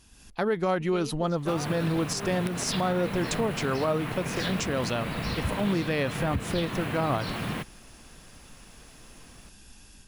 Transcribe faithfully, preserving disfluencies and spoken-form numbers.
I regard you as one of those men who would stand and smile at their torture while he cuts their entrails out, if only they have found faith or God.